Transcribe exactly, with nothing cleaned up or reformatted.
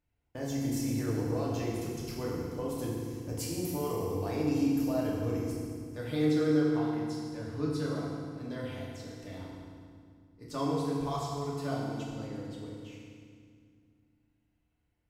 As you can see here, LeBron James took to Twitter and posted a team photo of the Miami Heat clad in hoodies. Their hands are in their pockets, their hoods are up, and their heads are down. It's almost impossible to tell which player is which.